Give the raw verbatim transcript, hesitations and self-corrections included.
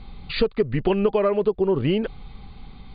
ভবিষ্যৎকে বিপন্ন করার মতো কোনো ঋণ